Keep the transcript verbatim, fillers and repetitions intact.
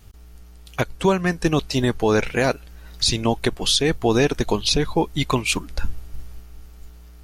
Actualmente no tiene poder real, sino que posee poder de consejo y consulta.